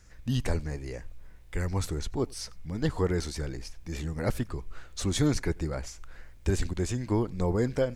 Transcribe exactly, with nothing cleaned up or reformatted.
Digital Media. Creamos tus spots, manejo de redes sociales, diseño gráfico, soluciones creativas. tres cinco cinco, noventa